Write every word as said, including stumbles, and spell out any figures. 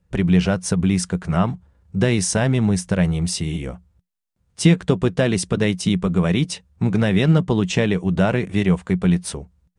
приближаться близко к нам, да и сами мы сторонимся ее. Те, кто пытались подойти и поговорить, мгновенно получали удары веревкой по лицу.